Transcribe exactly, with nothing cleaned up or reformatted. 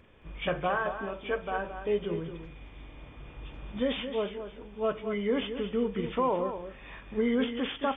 Shabbat, not Shabbat, they do it. This was what we used to do before. We used to stuff